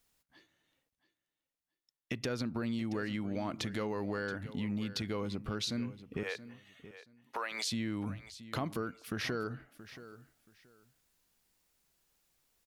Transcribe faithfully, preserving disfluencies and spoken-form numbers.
it doesn't bring you where you want to go or where you need to go as a person. It brings you comfort for sure.